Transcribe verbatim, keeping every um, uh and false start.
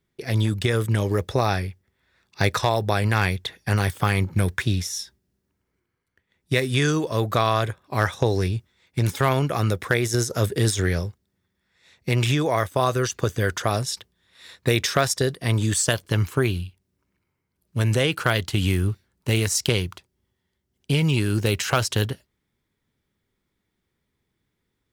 and you give no reply. I call by night, and I find no peace. Yet you, O God, are holy, enthroned on the praises of Israel. In you our fathers put their trust. They trusted, and you set them free. When they cried to you, they escaped. In you they trusted,